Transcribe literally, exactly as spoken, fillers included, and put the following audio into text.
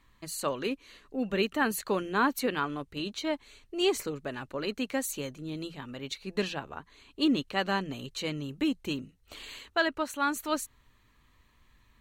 soli u britansko nacionalno piće nije službena politika Sjedinjenih Američkih Država i nikada neće ni biti. Veleposlanstvo